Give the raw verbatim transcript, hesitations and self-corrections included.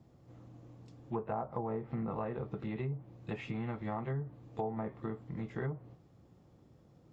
Would that, away from the light of the beauty, the sheen of yonder bowl might prove me true?